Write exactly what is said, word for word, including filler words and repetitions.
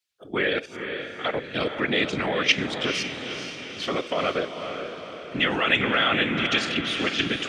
with, I don't know, grenades and horseshoes just for the fun of it. And you're running around and you just keep switching between